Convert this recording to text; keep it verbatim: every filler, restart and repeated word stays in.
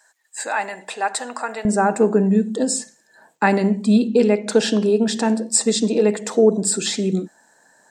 Für einen Plattenkondensator genügt es, einen dielektrischen Gegenstand zwischen die Elektroden zu schieben.